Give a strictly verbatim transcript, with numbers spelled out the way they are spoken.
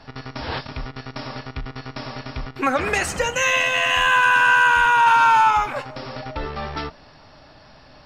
Mister Nim!